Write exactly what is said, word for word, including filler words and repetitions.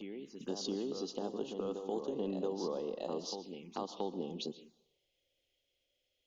The series established both Fulton and Milroy as household names.